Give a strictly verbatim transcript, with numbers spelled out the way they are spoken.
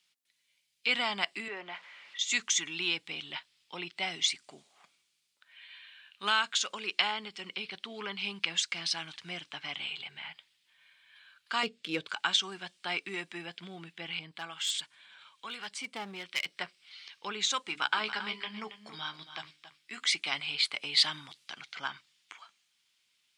Eräänä yönä syksyn liepeillä oli täysikuu. Laakso oli äänetön eikä tuulen henkäyskään saanut merta väreilemään. Kaikki, jotka asuivat tai yöpyivät muumiperheen talossa, olivat sitä mieltä, että oli sopiva aika mennä nukkumaan, mutta yksikään heistä ei sammuttanut lamppua.